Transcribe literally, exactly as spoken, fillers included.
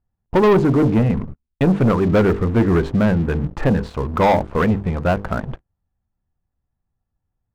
Polo is a good game, infinitely better for vigorous men than tennis or golf or anything of that kind.